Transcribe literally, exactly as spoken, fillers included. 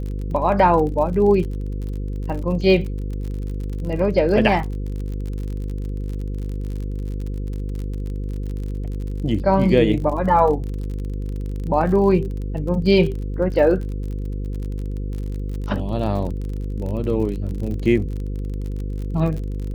bỏ đầu bỏ đuôi thành con chim. Này đố chữ đó nha. Gì, con gì, gì bỏ đầu bỏ đuôi thành con chim, đố chữ. Bỏ đầu bỏ đuôi thành con chim. Ừ.